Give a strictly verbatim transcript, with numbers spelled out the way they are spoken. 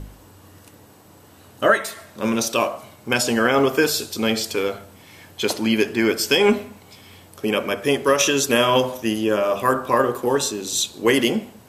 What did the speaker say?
Alright, I'm going to stop messing around with this. It's nice to just leave it do its thing. Clean up my paintbrushes. Now the uh, hard part, of course, is waiting.